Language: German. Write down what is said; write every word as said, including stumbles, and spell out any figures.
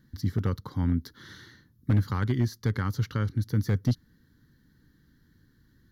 Sie von dort kommt. Meine Frage ist, der Gazastreifen ist ein sehr dicht